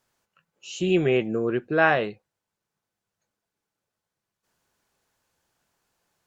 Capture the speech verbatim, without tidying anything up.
She made no reply.